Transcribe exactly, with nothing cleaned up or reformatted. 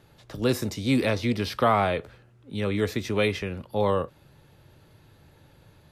to listen to you as you describe, you know, your situation or